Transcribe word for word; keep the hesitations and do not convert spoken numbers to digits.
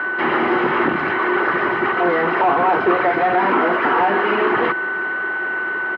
Ayan po ang ating kagalang sa ating